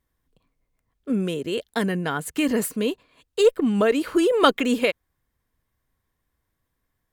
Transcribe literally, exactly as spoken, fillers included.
میرے انناس کے رس میں ایک مری ہوئی مکڑی ہے۔